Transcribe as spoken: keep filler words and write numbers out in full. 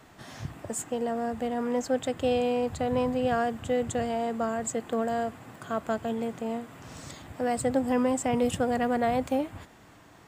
इसके अलावा फिर हमने सोचा कि चलें जी आज जो है बाहर से थोड़ा खा पा कर लेते हैं। वैसे तो घर में सैंडविच वगैरह बनाए थे,